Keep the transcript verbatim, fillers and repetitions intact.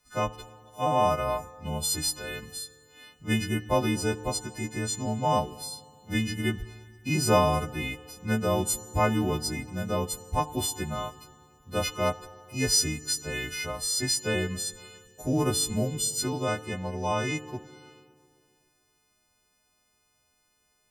tāpat ārā no sistēmas. Viņš grib palīdzēt paskatīties no malas. Viņš grib izārdīt, nedaudz paļodzīt, nedaudz pakustināt dažkārt iesīkstējušās sistēmas, kuras mums cilvēkiem ar laiku